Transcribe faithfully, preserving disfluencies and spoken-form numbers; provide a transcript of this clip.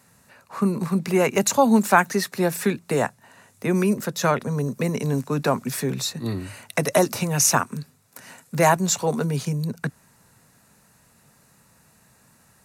hun, hun bliver, jeg tror, hun faktisk bliver fyldt der. Det er jo min fortolkning, men, men en guddommelig følelse. Mm. At alt hænger sammen. Verdensrummet med hende, og